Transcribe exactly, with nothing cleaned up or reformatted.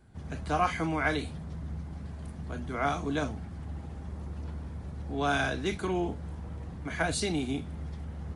الترحم عليه والدعاء له وذكر محاسنه